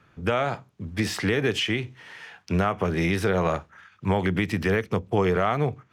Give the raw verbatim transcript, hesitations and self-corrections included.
da bi sljedeći napadi Izraela mogli biti direktno po Iranu,